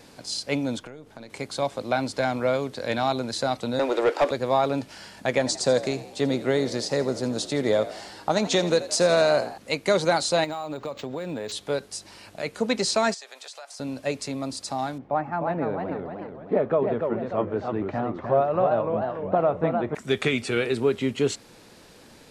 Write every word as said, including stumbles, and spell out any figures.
That's England's group, and it kicks off at Lansdowne Road in Ireland this afternoon with the Republic of Ireland against Turkey. Jimmy Greaves is here with us in the studio. I think, Jim, that uh, it goes without saying Ireland have got to win this, but it could be decisive in just less than eighteen months' time. By how many? Yeah, goal yeah, difference goal obviously counts quite a lot, Elton. But I think the, the key to it is what you just